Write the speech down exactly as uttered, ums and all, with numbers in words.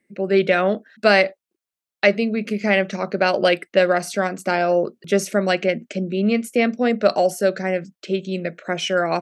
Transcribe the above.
people they don't. But I think we could kind of talk about like the restaurant style just from like a convenience standpoint, but also kind of taking the pressure off